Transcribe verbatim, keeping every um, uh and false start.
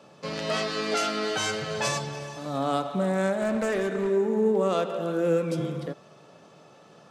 หากแม้ได้รู้ว่าเธอมีใจ